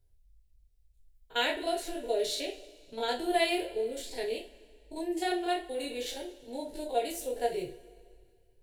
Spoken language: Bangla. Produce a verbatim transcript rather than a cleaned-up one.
আট বছর বয়সে মাদুরাইয়ের অনুষ্ঠানে কুঞ্জাম্মার পরিবেশন মুগ্ধ করে শ্রোতাদের।